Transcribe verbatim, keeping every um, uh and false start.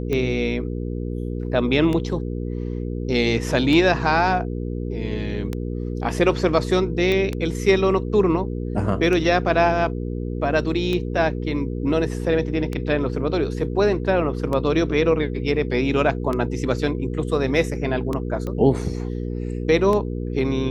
eh, también muchas eh, salidas a eh, hacer observación del cielo nocturno, ajá, pero ya para, para turistas que no necesariamente tienes que entrar en el observatorio. Se puede entrar en un observatorio, pero requiere pedir horas con anticipación, incluso de meses en algunos casos. Uf. Pero en